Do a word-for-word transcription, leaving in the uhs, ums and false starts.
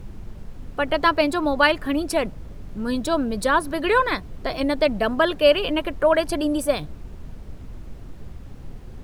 पट तां पंहिंजो मोबाइल खणी छॾ। मुंहिंजो मिजाज़ बिगड़ियो न त इन ते डंबल केरे इन खे टोड़े छॾींदीसैं।